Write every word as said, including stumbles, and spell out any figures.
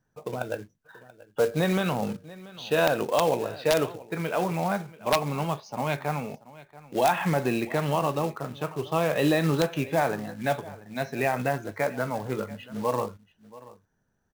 فاتنين منهم شالوا اه والله شالوا في الترم الاول مواد برغم ان هم في الثانويه كانوا، واحمد اللي كان ورا ده وكان شكله صايع الا انه ذكي فعلا، يعني نبغى الناس اللي هي عندها الذكاء ده موهبه مش مجرد